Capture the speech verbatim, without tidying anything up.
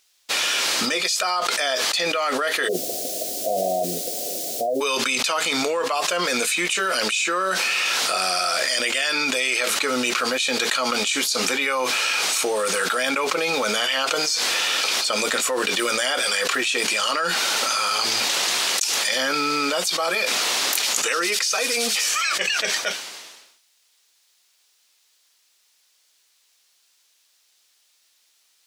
Make a stop at Tin Dog Records. Um, We'll be talking more about them in the future, I'm sure. Uh, and again, they have given me permission to come and shoot some video for their grand opening when that happens. So I'm looking forward to doing that, and I appreciate the honor. Um, and that's about it. Very exciting.